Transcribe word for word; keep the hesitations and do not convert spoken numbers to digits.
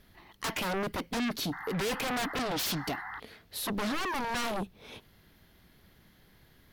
aka yi mata ɗinki da ya kai na kulli shidda. Subhanallahi.